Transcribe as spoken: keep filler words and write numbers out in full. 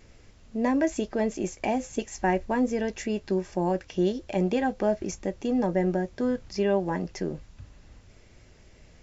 Number Sequence is S six five one zero three two four K and date of birth is thirteen November two zero one two